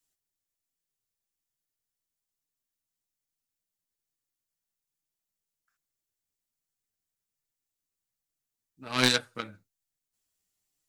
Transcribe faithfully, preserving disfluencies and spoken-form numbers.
No, ya, bueno.